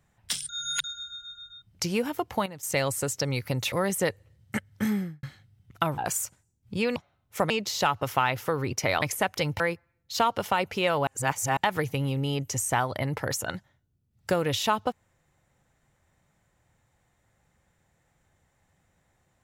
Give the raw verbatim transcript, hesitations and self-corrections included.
Do you have a point of sale system you can, tr- or is it a mess? You know, from age Shopify for retail, accepting free Shopify P O S, everything you need to sell in person. Go to Shopify.